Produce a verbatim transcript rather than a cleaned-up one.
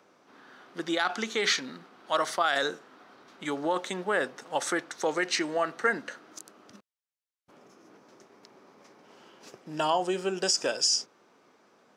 with the application or a file you're working with or for which you want print. Now we will discuss